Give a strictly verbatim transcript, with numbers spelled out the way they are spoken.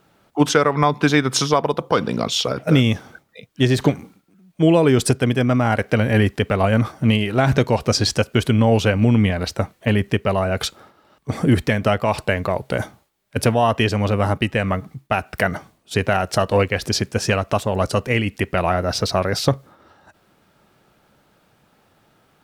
Kucherov nautti siitä, että se saa pelata pointin kanssa. Että... Niin. niin, ja siis kun mulla oli just se, että miten mä määrittelen eliittipelaajan, niin lähtökohtaisesti, että pystyn nousemaan mun mielestä eliittipelaajaksi yhteen tai kahteen kauteen. Että se vaatii semmoisen vähän pitemmän pätkän sitä, että sä oot oikeasti sitten siellä tasolla, että sä oot eliittipelaaja tässä sarjassa.